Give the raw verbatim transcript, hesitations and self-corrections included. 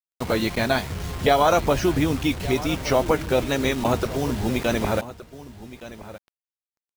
का ये कहना है कि आवारा पशु भी उनकी खेती चौपट करने में महत्वपूर्ण भूमिका निभा रहा है महत्वपूर्ण भूमिका निभा रहा है